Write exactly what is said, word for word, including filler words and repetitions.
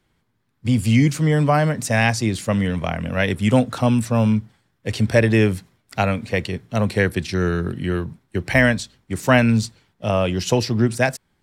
be viewed from your environment, tenacity is from your environment, right? If you don't come from a competitive, I don't care, I don't care if it's your your your parents, your friends, uh, your social groups, that's